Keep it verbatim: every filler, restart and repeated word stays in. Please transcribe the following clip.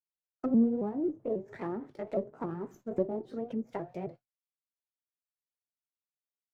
Only one spacecraft of this class was eventually constructed.